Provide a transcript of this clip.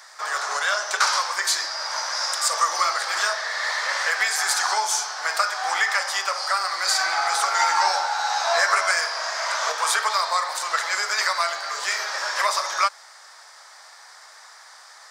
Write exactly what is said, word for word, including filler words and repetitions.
Για την πορεία και το έχουμε αποδείξει στα προηγούμενα παιχνίδια. Εμείς δυστυχώς μετά την πολύ κακή ήττα που κάναμε μέσα στον Ιωνικό έπρεπε οπωσδήποτε να πάρουμε αυτό το παιχνίδι. Δεν είχαμε άλλη επιλογή. Ήμασταν με την πλάτη.